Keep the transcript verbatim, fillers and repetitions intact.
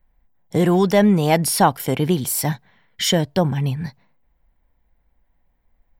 Ro dem ned, sakfører Vilse, skjøt dommeren inn.